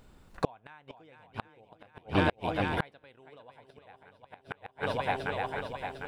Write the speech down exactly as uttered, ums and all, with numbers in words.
ก่อนหน้านี้ก็ยังเห็นตัวปกติใครจะไปรู้หรอว่าใครคิดแบบหรอว่าใครคิดแบบ